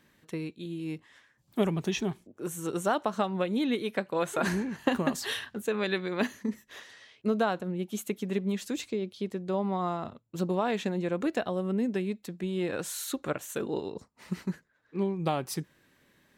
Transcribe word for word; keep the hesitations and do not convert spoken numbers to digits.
І ароматично. З запахом ванілі і кокоса. Mm, клас. Це моє любиме. Ну да, там якісь такі дрібні штучки, які ти вдома забуваєш іноді робити, але вони дають тобі суперсилу. Ну да, ці